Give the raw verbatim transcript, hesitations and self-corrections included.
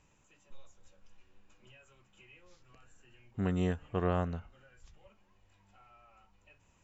мне рано